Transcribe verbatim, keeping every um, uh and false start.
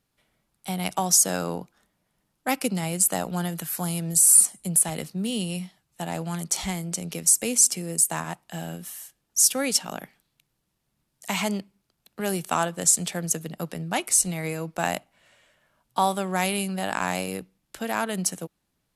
And I also recognized that one of the flames inside of me that I want to tend and give space to is that of storyteller. I hadn't really thought of this in terms of an open mic scenario, but all the writing that I put out into the